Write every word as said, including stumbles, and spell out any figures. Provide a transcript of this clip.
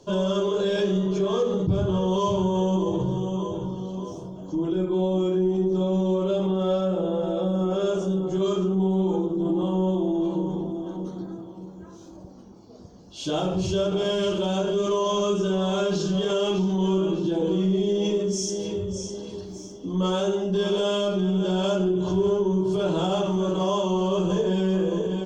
ای جان پناه کوله باری دارم از جرم و گناه شب شب قدر از اشکم مرجعیست من دلم در کوفه همراه